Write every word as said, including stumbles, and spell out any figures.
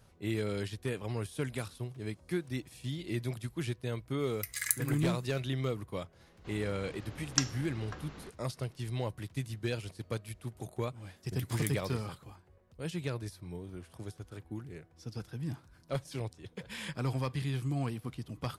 Et euh, j'étais vraiment le seul garçon. Il y avait que des filles. Et donc, du coup, j'étais un peu euh, même le gardien de l'immeuble, quoi. Et, euh, et depuis le début, elles m'ont toutes instinctivement appelé Teddy Bear. Je ne sais pas du tout pourquoi. Ouais, c'était le protecteur, quoi. Ouais, j'ai gardé ce mot. Je trouvais ça très cool. Et... Ça te va très bien. Ah, c'est gentil. Alors, on va brièvement évoquer ton parcours.